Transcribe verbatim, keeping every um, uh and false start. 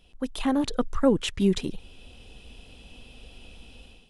We cannot approach beauty.